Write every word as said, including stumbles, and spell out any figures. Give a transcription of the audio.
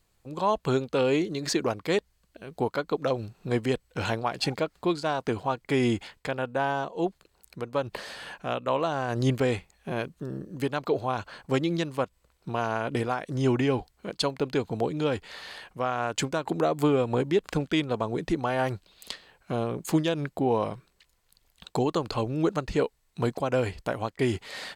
đóng góp hướng tới những sự đoàn kết của các cộng đồng người Việt ở hải ngoại trên các quốc gia từ Hoa Kỳ, Canada, Úc, vân vân. À, đó là nhìn về à, Việt Nam Cộng Hòa với những nhân vật mà để lại nhiều điều trong tâm tưởng của mỗi người. Và chúng ta cũng đã vừa mới biết thông tin là bà Nguyễn Thị Mai Anh, à, phu nhân của cố Tổng thống Nguyễn Văn Thiệu, mới qua đời tại Hoa Kỳ.